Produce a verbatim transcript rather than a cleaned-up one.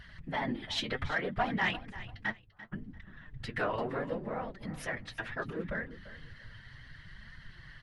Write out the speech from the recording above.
Then she departed by night to go over the world in search of her bluebird.